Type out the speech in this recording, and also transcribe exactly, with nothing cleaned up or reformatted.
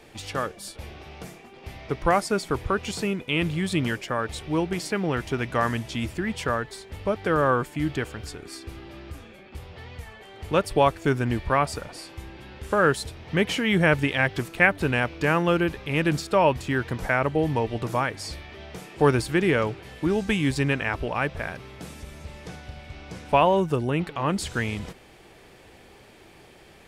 these charts. The process for purchasing and using your charts will be similar to the Garmin G three charts, but there are a few differences. Let's walk through the new process. First, make sure you have the Active Captain app downloaded and installed to your compatible mobile device. For this video, we will be using an Apple iPad. Follow the link on screen